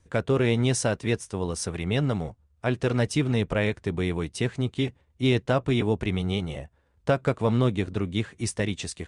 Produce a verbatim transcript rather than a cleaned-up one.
которое не соответствовало современному, альтернативные проекты боевой техники и этапы его применения, так как во многих других исторических